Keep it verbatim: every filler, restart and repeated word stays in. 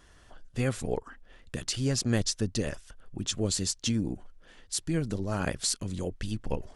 Therefore, that he has met the death which was his due, spare the lives of your people.